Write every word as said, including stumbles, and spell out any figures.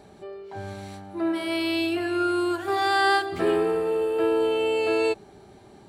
May you have peace.